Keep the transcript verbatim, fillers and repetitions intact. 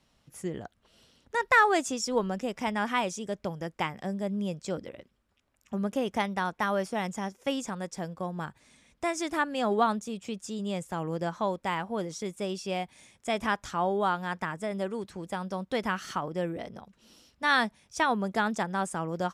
次了。那大卫其实我们可以看到，他也是一个懂得感恩跟念旧的人。我们可以看到大卫虽然他非常的成功嘛，但是他没有忘记去纪念扫罗的后代，或者是这一些在他逃亡啊打战的路途当中对他好的人哦。那像我们刚刚讲到扫罗的